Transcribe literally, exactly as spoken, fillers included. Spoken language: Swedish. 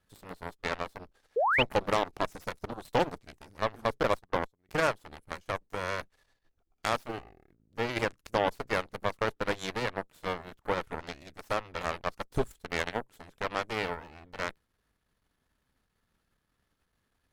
som en spelare som, som kommer att anpassa sig efter motståndet lite. Han, han spelar så bra som det krävs ungefär. Så att, eh, alltså, det är helt knasigt egentligen. Man ska ju spela J V M också, utgår jag från, i december här. En ganska tuff turnering också. Ska man det och